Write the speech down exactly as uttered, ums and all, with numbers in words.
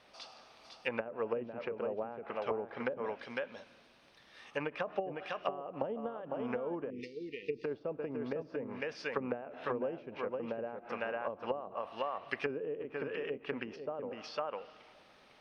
in that relationship and a lack of total commitment. And the couple, and the couple uh, might not uh, might notice not if there's something, if there's missing, something missing from that from relationship, that from that act, from that act of, of, love. of love, because it, it, because can, it, it can be it subtle. Can be subtle.